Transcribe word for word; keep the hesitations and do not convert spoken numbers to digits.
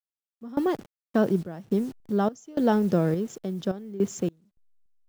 Muhammad Faishal Ibrahim Lau Siew Lang Doris and John Le Cain